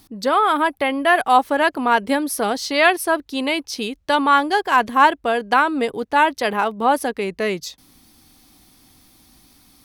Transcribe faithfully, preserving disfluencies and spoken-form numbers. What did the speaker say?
जँ अहाँ टेंडर ऑफरक माध्यमसँ शेयरसभ कीनैत छी तँ माँगक आधार पर दाममे उतार चढ़ाव भऽ सकैत अछि।